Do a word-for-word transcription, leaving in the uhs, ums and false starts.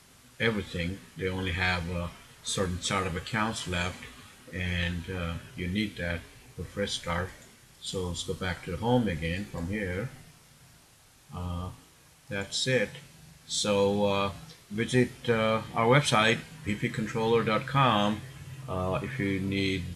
everything. They only have a certain chart of accounts left, and uh, you need that for fresh start. So let's go back to the home again from here. Uh, that's it. So uh, visit uh, our website, p p controller dot com, uh, if you need